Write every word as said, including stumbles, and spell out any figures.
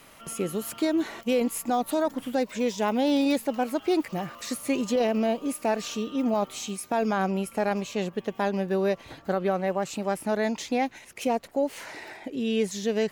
Z Jezuskiem, więc no, co roku tutaj przyjeżdżamy i jest to bardzo piękne. Wszyscy idziemy, i starsi, i młodsi, z palmami. Staramy się, żeby te palmy były robione właśnie własnoręcznie, z kwiatków i z żywych